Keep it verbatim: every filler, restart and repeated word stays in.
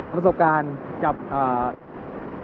ประสบการณ์กับ